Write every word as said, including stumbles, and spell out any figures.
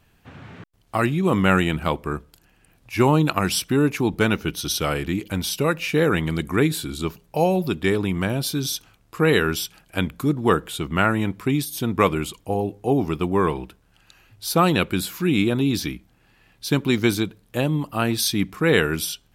Are you a Marian helper? Join our Spiritual Benefit Society and start sharing in the graces of all the daily masses, prayers, and good works of Marian priests and brothers all over the world. Sign up is free and easy. Simply visit mic prayers